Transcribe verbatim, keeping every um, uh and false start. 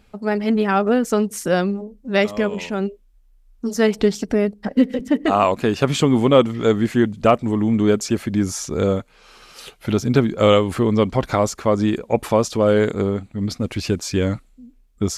auf meinem Handy habe, sonst ähm, wäre ich, oh. glaube ich, schon, sonst wäre ich durchgedreht. Ah, okay. Ich habe mich schon gewundert, wie viel Datenvolumen du jetzt hier für dieses, äh, für das Interview, äh, für unseren Podcast quasi opferst, weil äh, wir müssen natürlich jetzt hier das